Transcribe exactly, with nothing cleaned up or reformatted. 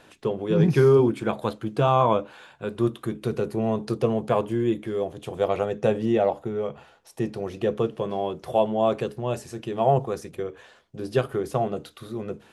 tu t'embrouilles avec eux ou tu les recroises plus tard, euh, d'autres que toi t'as totalement totalement perdu et que en fait tu reverras jamais de ta vie alors que euh, c'était ton gigapote pendant trois mois, quatre mois, c'est ça qui est marrant quoi, c'est que de se dire que ça on a tout, on a